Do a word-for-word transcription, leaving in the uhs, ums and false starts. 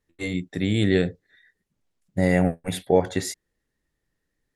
trilha, é um esporte assim,